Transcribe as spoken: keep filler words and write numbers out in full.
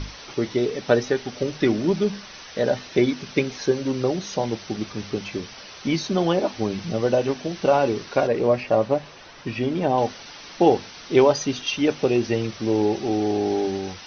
Porque parecia que o conteúdo era feito pensando não só no público infantil. E isso não era ruim, na verdade é o contrário. Cara, eu achava genial. Pô, eu assistia, por exemplo, o